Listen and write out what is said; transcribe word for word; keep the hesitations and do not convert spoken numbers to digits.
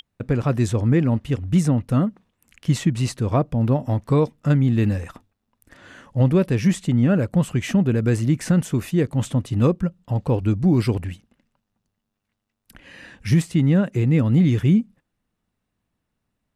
On appellera désormais l'Empire byzantin, qui subsistera pendant encore un millénaire. On doit à Justinien la construction de la basilique Sainte-Sophie à Constantinople, encore debout aujourd'hui. Justinien est né en Illyrie,